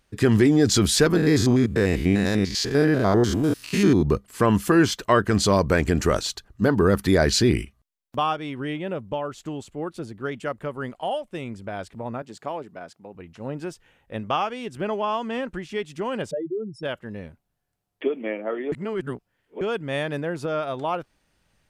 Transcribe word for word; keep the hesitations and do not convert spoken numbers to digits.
The convenience of seven days a week banking and extended hours with Cube from First Arkansas Bank and Trust. Member F D I C. Bobby Regan of Barstool Sports does a great job covering all things basketball, not just college basketball, but he joins us. And Bobby, it's been a while, man. Appreciate you joining us. How you doing this afternoon? Good, man. How are you? No, good, man. And there's a, a lot of